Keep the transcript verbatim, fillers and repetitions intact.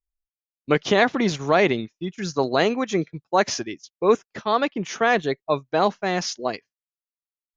McCafferty's writing features the language and complexities, both comic and tragic, of Belfast life.